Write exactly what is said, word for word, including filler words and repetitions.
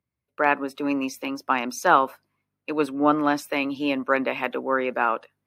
Brad was doing these things by himself, it was one less thing he and Brenda had to worry about.